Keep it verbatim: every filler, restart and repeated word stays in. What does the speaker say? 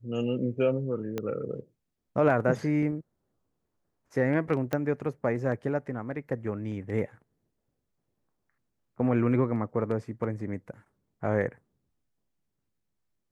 No, no, no se me olvidó, la verdad. No, la verdad sí, si a mí me preguntan de otros países aquí en Latinoamérica, yo ni idea. Como el único que me acuerdo así por encimita. A ver.